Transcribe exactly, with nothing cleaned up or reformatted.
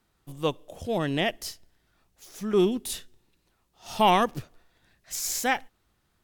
the cornet, flute, harp, set